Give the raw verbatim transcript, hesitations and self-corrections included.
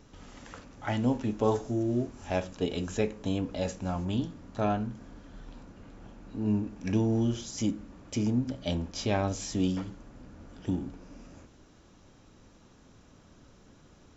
I know people who have the exact name as Naomi Tan, Lu Suitin and Chia Shi Lu